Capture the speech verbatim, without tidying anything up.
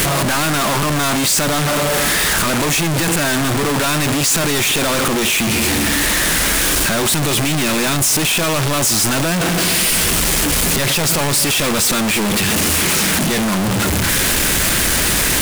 dána ohromná výsada, ale božím dětem budou dány výsady ještě daleko větší. A já už jsem to zmínil, Jan slyšel hlas z nebe. Jak často ho slyšel ve svém životě? Jednou.